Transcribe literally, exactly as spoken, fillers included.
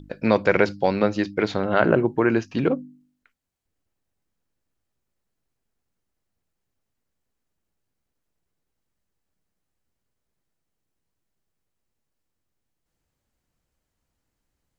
no te respondan si es personal, algo por el estilo.